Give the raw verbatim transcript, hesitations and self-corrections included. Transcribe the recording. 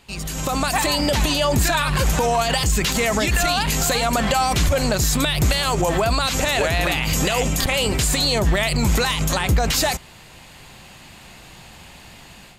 For my team to be on top, boy, that's a guarantee. You know, say I'm a dog putting a smack down, well, where my pedigree? No cane, seeing red and black like a check.